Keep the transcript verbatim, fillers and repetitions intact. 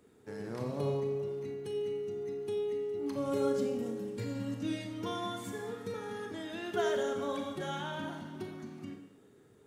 멀어지는 그 뒷모습만을 바라보다